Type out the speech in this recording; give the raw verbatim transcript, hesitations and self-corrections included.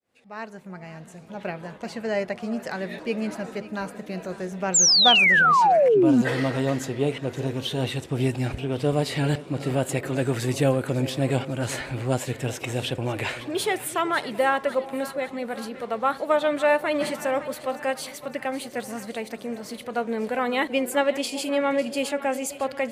Bardzo wymagający, naprawdę. To się wydaje takie nic, ale biegnięcie na piętnaste piętro to jest bardzo, bardzo duży wysiłek. Bardzo wymagający bieg, do którego trzeba się odpowiednio przygotować, ale motywacja kolegów z Wydziału Ekonomicznego oraz władz rektorskich zawsze pomaga. Mi się sama idea tego pomysłu jak najbardziej podoba. Uważam, że fajnie się co roku spotkać. Spotykamy się też zazwyczaj w takim dosyć podobnym gronie, więc nawet jeśli się nie mamy gdzieś okazji spotkać,